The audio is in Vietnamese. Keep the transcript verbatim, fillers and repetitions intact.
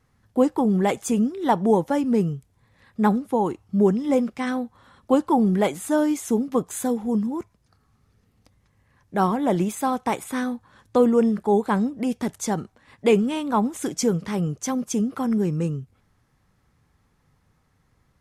cuối cùng lại chính là bủa vây mình. Nóng vội muốn lên cao, cuối cùng lại rơi xuống vực sâu hun hút. Đó là lý do tại sao tôi luôn cố gắng đi thật chậm để nghe ngóng sự trưởng thành trong chính con người mình.